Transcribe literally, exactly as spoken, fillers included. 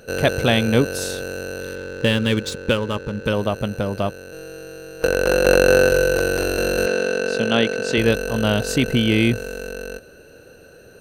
kept uh, playing notes, then they would just build up and build up and build up. So now you can see that on the C P U,